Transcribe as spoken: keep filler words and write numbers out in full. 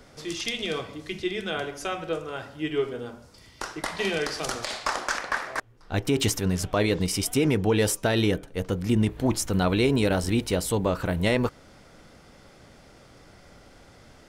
Посвящению Екатерина Александровна Еремина. Екатерина Александровна. Отечественной заповедной системе более ста лет. Это длинный путь становления и развития особо охраняемых